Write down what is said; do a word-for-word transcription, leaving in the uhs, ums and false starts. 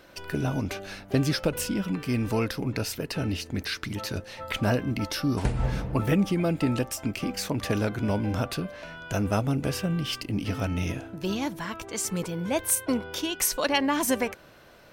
gelaunt. Wenn sie spazieren gehen wollte und das Wetter nicht mitspielte, knallten die Türen. Und wenn jemand den letzten Keks vom Teller genommen hatte, dann war man besser nicht in ihrer Nähe. Wer wagt es mir, den letzten Keks vor der Nase weg?